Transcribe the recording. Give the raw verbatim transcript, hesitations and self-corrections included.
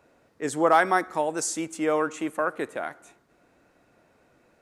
is what I might call the C T O or chief architect.